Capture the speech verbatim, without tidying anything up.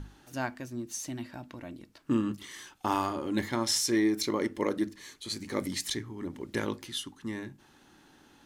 zákaznic si nechá poradit. Hmm. A nechá si třeba i poradit, co se týká výstřihu nebo délky sukně?